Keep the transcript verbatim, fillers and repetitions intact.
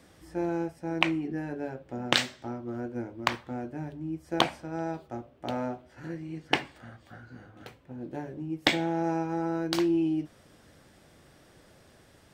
sa sa ni da da pa pa ma ga ma pa da ni sa sa pa pa sa ni sa pa pa ga ma pa da ni sa ni